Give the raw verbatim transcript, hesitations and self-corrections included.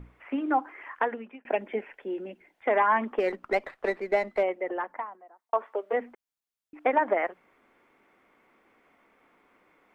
Fino a Luigi Franceschini c'era anche l'ex presidente della Camera, Fausto Bertini, e la Verdi.